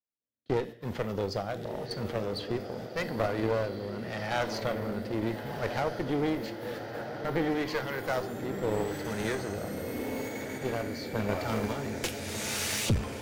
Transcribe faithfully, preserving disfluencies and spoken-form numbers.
get in front of those eyeballs, in front of those people. Think about it. You had an ad starting on the T V. Like, how could you reach? How could you reach one hundred thousand people twenty years ago? You had to spend a ton of money.